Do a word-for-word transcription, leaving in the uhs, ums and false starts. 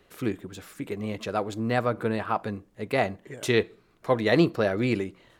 fluke. It was a freak of nature. That was never going to happen again yeah. to probably any player, really.